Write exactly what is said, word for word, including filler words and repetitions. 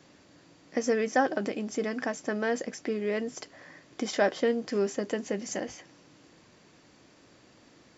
As A result of the incident customers experienced disruption to certain services